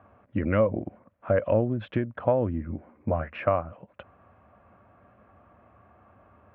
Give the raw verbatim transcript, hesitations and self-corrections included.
You know, I always did call you my child.